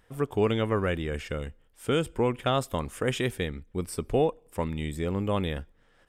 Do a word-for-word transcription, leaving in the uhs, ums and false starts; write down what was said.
Recording of a radio show, first broadcast on Fresh F M with support from New Zealand On Air.